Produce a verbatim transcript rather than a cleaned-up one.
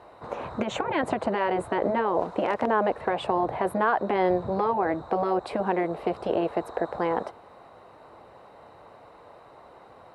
The short answer to that is that no, the economic threshold has not been lowered below two hundred fifty aphids per plant.